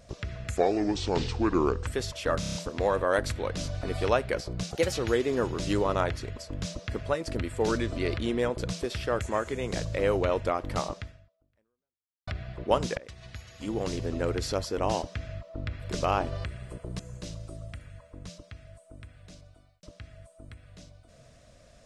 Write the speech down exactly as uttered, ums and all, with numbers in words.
Follow us on Twitter at FistShark for more of our exploits. And if you like us, give us a rating or review on iTunes. Complaints can be forwarded via email to fistsharkmarketing at A O L dot com. One day, you won't even notice us at all. Goodbye.